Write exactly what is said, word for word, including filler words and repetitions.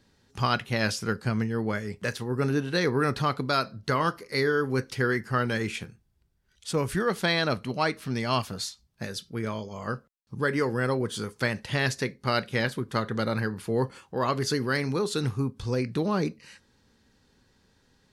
podcasts that are coming your way. That's what we're going to do today. We're going to talk about Dark Air with Terry Carnation. So if you're a fan of Dwight from The Office, as we all are, Radio Rental, which is a fantastic podcast we've talked about on here before, or obviously Rainn Wilson, who played Dwight,